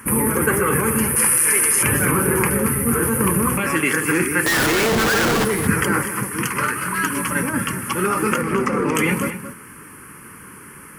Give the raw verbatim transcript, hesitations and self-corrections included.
Fácil. ¿Todo bien?